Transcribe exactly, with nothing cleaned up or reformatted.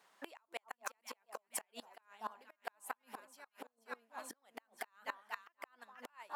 你后壁当食食口在你家吼，你要加啥物货？我认为当加，加两摆。